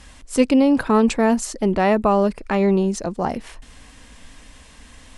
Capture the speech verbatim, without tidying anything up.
Sickening contrasts and diabolic ironies of life.